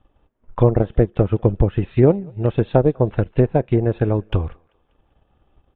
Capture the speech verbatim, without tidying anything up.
Con respecto a su composición, no se sabe con certeza quién es el autor.